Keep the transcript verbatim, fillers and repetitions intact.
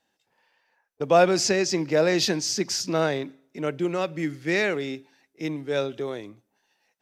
The Bible says in Galatians six nine, you know, do not be weary in well-doing.